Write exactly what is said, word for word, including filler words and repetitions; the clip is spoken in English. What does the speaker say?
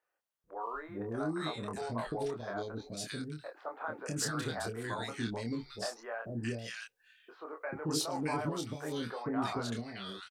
worried and uncomfortable about what was happening. Sometimes at very happy moments, and yet, and yet, so there, and there was no violent things going on.